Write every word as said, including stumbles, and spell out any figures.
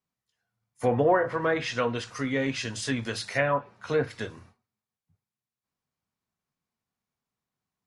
For more information on this creation, see Viscount Clifton.